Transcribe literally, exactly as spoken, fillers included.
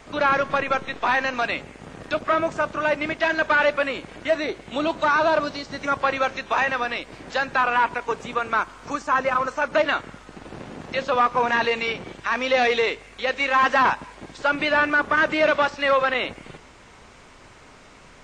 कुराहरू परिवर्तित भएनन् भने त्यो प्रमुख शत्रुलाई निमिटान्न पारे पनि यदि मुलुकको आधारभूत स्थितिमा परिवर्तित भएन भने जनता र राष्ट्रको जीवनमा खुशहाली आउन सक्दैन। त्यसो भएको हुनाले नि हामीले अहिले यदि राजा संविधानमा बाँधिएर बस्ने हो भने